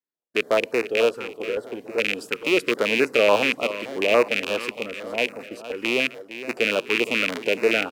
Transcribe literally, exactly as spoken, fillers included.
de parte de todas las autoridades políticas administrativas, pero también del trabajo articulado con el Ejército Nacional, con Fiscalía y con el apoyo fundamental de la